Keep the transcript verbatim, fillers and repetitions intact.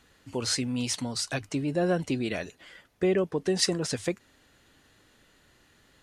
por sí mismos actividad antiviral, pero potencian los efectos